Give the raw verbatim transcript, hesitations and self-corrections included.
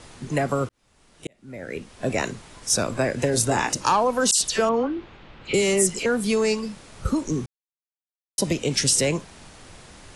never get married again. So there, there's that. Oliver Stone is interviewing Putin. This will be interesting.